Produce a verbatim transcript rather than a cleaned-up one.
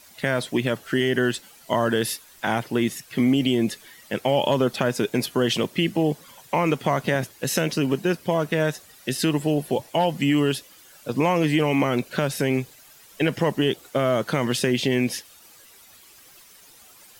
cast, we have creators, artists, athletes, comedians, and all other types of inspirational people on the podcast. Essentially, with this podcast, it's suitable for all viewers as long as you don't mind cussing, inappropriate uh, conversations,